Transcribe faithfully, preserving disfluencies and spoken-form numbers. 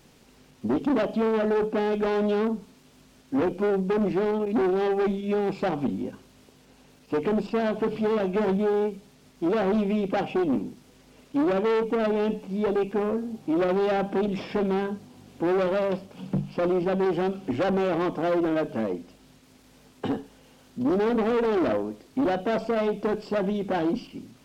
Liquidation à le pain gagnant, le pauvre Benjean, il est envoyé en servir. C'est comme ça que Pierre Guerrier, il arrivait par chez nous. Il avait été un petit à l'école, il avait appris le chemin, pour le reste, ça ne les avait jamais rentré dans la tête. D'un endroit dans l'autre, il a passé toute sa vie par ici.